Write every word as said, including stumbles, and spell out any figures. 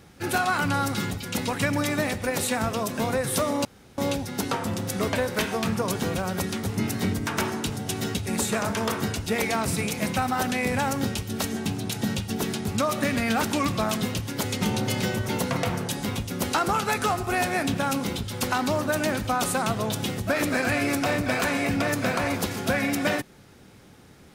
Sabana, porque muy despreciado, por eso no te perdono llorar. Ese amor llega así, esta manera, no tiene la culpa. Amor de compra y venta, amor del pasado. Ven, ven, ven, ven, ven, ven, ven, ven, ven.